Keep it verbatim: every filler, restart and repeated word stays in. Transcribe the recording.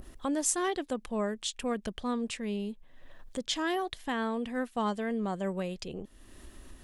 On the side of the porch toward the plum tree, the child found her father and mother waiting.